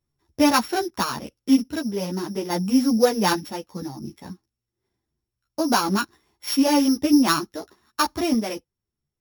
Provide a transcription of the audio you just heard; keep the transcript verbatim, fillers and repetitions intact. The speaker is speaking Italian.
per affrontare il problema della disuguaglianza economica. Obama si è impegnato a prendere